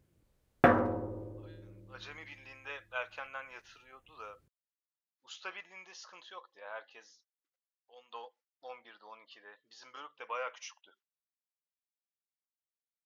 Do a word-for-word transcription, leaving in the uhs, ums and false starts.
Acemi Birliği'nde erkenden yatırıyordu da Usta Birliği'nde sıkıntı yoktu ya. Herkes onda, on birde, on ikide. Bizim bölük de bayağı küçüktü.